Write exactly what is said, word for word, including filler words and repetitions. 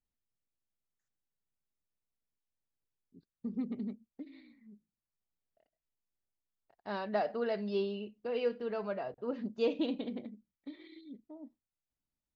À, đợi tôi làm gì, có yêu tôi đâu mà đợi tôi làm chi.